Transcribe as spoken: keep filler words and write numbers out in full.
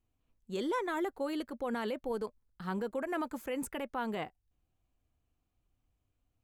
எல்லா நாளும் கோயிலுக்கு போனாலே போதும், அங்க கூட நமக்கு ஃப்ரெண்ட்ஸ் கிடைப்பாங்க.